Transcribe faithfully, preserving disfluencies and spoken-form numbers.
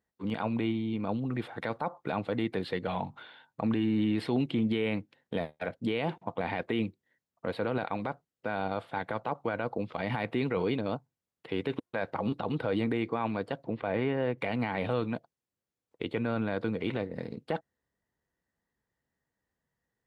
Ví dụ như ông đi mà ông muốn đi phà cao tốc là ông phải đi từ Sài Gòn, ông đi xuống Kiên Giang là Rạch Giá hoặc là Hà Tiên, rồi sau đó là ông bắt à, phà cao tốc qua đó cũng phải hai tiếng rưỡi nữa, thì tức là tổng tổng thời gian đi của ông là chắc cũng phải cả ngày hơn đó. Thì cho nên là tôi nghĩ là chắc